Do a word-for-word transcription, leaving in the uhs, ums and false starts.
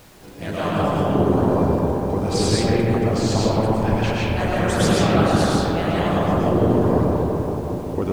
And for the sake of the sorrow of passion,